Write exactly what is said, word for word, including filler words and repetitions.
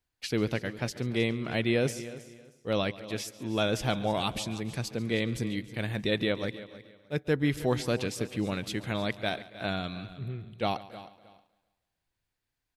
actually with like our custom game ideas, where like just let us have more options in custom games, and you kind of had the idea of like let there be four sledges if you wanted to, kind of like that um, mm-hmm. dot